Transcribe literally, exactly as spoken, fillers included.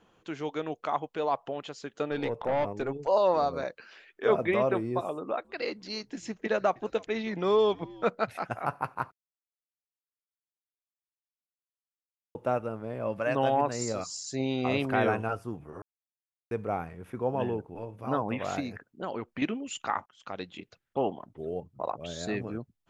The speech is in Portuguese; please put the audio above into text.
jogando o carro pela ponte, acertando Pô, helicóptero. Tá Porra, velho. Eu, eu grito, eu falo, não acredito, esse filho da puta fez de novo. Tá também, ó, o Breno tá vindo aí, ó. Sim, hein, meu. Azul. Brian, eu fico maluco. É. Ó, não, e fica. Não, eu piro nos carros que os caras editam. Pô, mano, pô, falar pra é, você, mano. Viu?